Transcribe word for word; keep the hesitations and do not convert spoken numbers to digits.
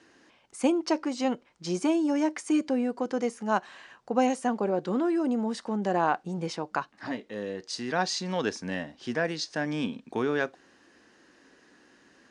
先着順、事前予約制ということですが、小林さん、これはどのように申し込んだらいいんでしょうか。はい、えー、チラシのですね、左下にご予約